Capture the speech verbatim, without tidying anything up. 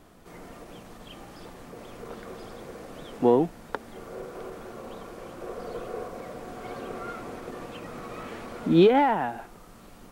Bố. Yeah.